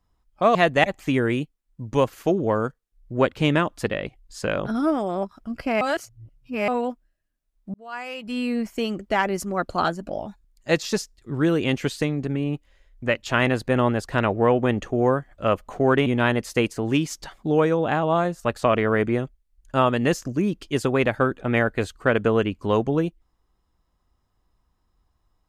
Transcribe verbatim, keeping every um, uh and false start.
Oh, I had that theory before what came out today. So. Oh, okay. So why do you think that is more plausible? It's just really interesting to me that China's been on this kind of whirlwind tour of courting the United States' least loyal allies, like Saudi Arabia. Um, and this leak is a way to hurt America's credibility globally.